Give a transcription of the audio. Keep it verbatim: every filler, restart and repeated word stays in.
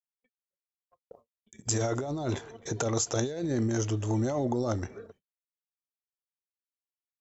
Диагональ – это расстояние между двумя углами.